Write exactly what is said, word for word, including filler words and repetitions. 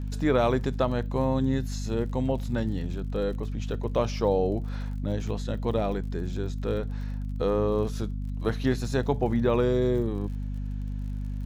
Z té reality tam jako nic jako moc není, že to je jako spíš jako ta show, než vlastně jako reality, že jste uh, si, ve chvíli jste si jako povídali